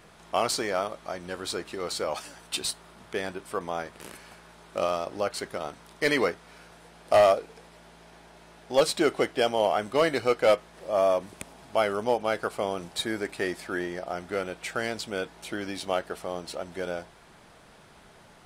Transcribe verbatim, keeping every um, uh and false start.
Honestly, I, I never say Q S L. Just banned it from my uh, lexicon. Anyway, uh, let's do a quick demo. I'm going to hook up um, my remote microphone to the K three. I'm going to transmit through these microphones. I'm going to